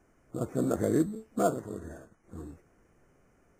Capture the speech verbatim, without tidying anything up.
ما تسمى كذب ما تدخل في هذا.